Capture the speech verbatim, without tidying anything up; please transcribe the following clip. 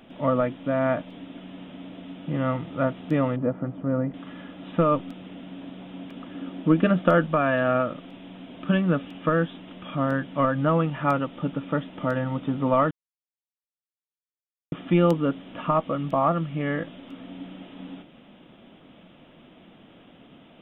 or like that. You know, that's the only difference really. So we're going to start by uh, putting the first part, or knowing how to put the first part in, which is the large. Feel the top and bottom here.